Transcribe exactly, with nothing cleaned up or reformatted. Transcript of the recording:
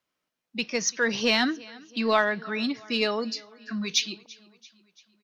Because for him you are a green field from which he